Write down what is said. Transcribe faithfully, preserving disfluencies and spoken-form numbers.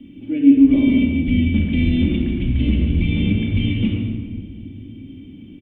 Ready to roll.